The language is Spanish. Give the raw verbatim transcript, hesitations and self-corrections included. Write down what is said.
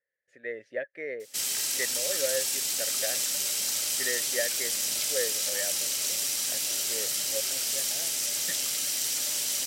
Si le decía que, que no, iba a decir sarcasmo. Si le decía que sí, pues obviamente. Así que no hacía nada.